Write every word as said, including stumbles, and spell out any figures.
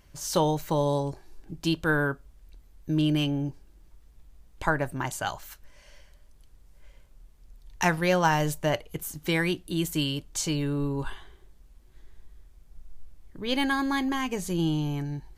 soulful, deeper meaning part of myself. I realized that it's very easy to read an online magazine,